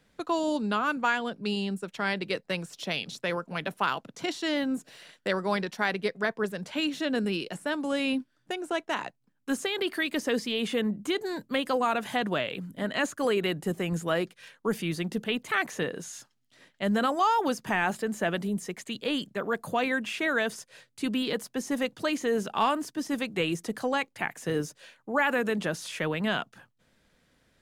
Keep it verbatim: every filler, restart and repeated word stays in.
typical nonviolent means of trying to get things changed. They were going to file petitions. They were going to try to get representation in the assembly, things like that. The Sandy Creek Association didn't make a lot of headway and escalated to things like refusing to pay taxes. And then a law was passed in seventeen sixty-eight that required sheriffs to be at specific places on specific days to collect taxes rather than just showing up.